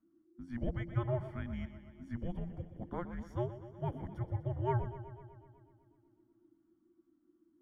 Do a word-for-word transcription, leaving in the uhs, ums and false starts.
জীৱবিজ্ঞানৰ শ্ৰেণীত জীৱ-জন্তুক কটাৰ দৃশ্য মই সহ্য কৰিব নোৱাৰোঁ।